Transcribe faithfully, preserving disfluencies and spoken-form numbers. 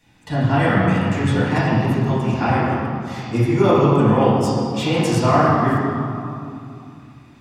ten hiring managers are having difficulty hiring. If you have open roles, chances are you're